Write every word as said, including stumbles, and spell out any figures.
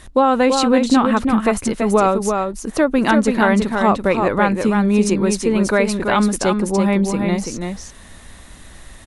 Well, though well, she would not have confessed it for worlds, the throbbing undercurrent of heartbreak that ran through her music was filling Grace with unmistakable homesickness.